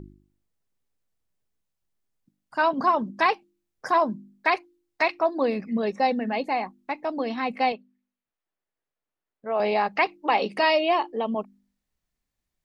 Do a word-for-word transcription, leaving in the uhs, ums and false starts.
Không, không, cách không, cách cách có mười mười cây, mười mấy cây à? Cách có mười hai cây. Rồi à, cách bảy cây á là một